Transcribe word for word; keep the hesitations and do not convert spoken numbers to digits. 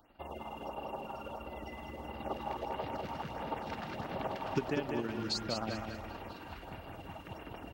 The dead were in the sky.